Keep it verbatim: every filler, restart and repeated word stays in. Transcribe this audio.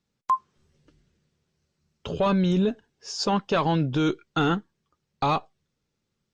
trois mille cent quarante-deux-un A